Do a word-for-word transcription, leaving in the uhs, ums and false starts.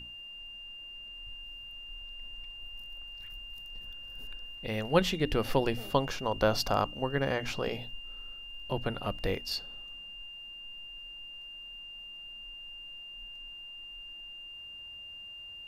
And once you get to a fully functional desktop, we're going to actually open updates.